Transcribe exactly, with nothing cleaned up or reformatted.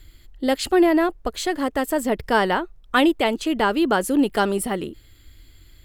लक्ष्मण यांना पक्षघाताचा झटका आला आणि त्यांची डावी बाजू निकामी झाली.